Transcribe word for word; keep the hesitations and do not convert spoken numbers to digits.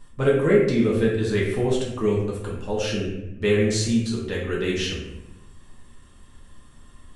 But a great deal of it is a forced growth of compulsion, bearing seeds of degradation.